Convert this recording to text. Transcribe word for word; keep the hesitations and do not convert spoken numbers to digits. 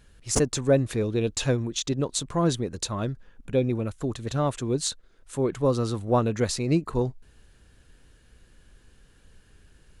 He said to Renfield in a tone which did not surprise me at the time, but only when I thought of it afterwards, for it was as of one addressing an equal,